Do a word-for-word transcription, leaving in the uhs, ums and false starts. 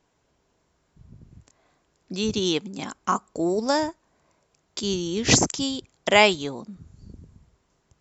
деревня акула киришский район